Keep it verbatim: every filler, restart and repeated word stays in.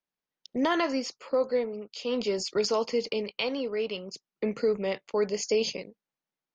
None of these programming changes resulted in any ratings improvement for the station.